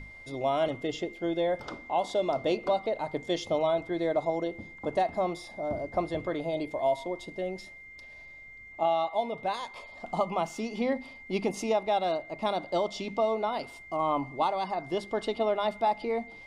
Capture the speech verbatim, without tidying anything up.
the line and fish it through there. Also my bait bucket, I could fish the line through there to hold it, but that comes uh, comes in pretty handy for all sorts of things. Uh, on the back of my seat here, you can see I've got a, a kind of El Cheapo knife. Um, why do I have this particular knife back here?